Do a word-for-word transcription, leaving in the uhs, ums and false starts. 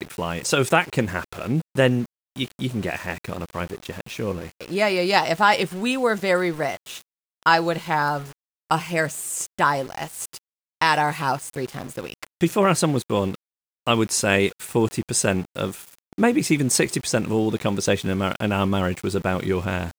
flight. So if that can happen, then you, you can get a haircut on a private jet, surely. Yeah, yeah, yeah. If I if we were very rich, I would have a hairstylist at our house three times a week. Before our son was born, I would say forty percent of, maybe it's even sixty percent of all the conversation in, mar- in our marriage was about your hair.